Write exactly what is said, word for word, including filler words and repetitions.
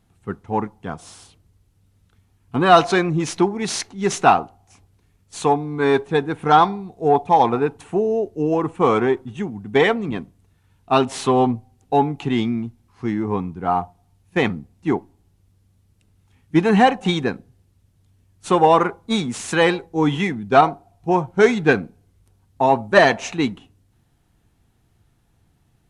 förtorkas. Han är alltså en historisk gestalt som trädde fram och talade två år före jordbävningen, alltså omkring sjuhundrafemtio. Vid den här tiden så var Israel och Juda på höjden av världslig